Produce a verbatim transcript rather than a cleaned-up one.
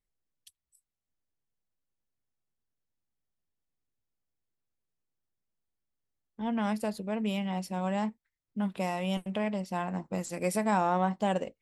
Ah, no, está súper bien. A esa hora nos queda bien regresarnos. Pensé que se acababa más tarde.